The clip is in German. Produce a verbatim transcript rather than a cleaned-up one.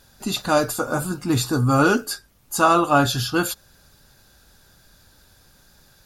Tätigkeit veröffentlichte Wölth zahlreiche Schriften